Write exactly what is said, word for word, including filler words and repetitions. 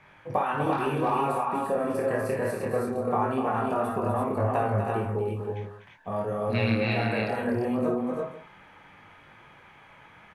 पानी भी वाष्पीकरण से कैसे कैसे कैसे पानी बनाता है, उसको गर्म करता है मिट्टी को, और क्या कहते हैं मतलब